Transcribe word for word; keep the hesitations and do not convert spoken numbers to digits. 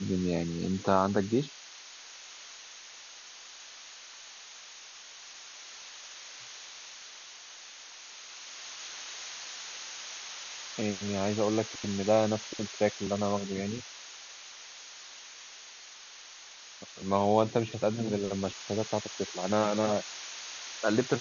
يعني أنت عندك جيش؟ يعني عايز أقول لك إن ده نفس التراك اللي أنا واخده يعني. ما هو أنت مش هتقدم غير لما الشهادة بتاعتك تطلع. أنا أنا قلبت